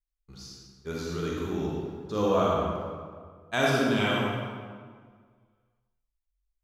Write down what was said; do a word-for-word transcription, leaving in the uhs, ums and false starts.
This is really cool. So uh, as of now,